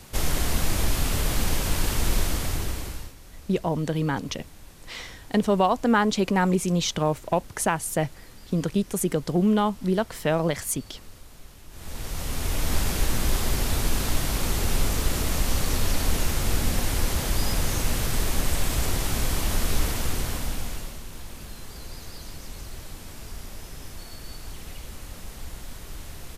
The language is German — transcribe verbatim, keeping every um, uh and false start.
wie andere Menschen. Ein verwahrter Mensch hat nämlich seine Strafe abgesessen. Hinter Gitter sei er darum noch, weil er gefährlich sei.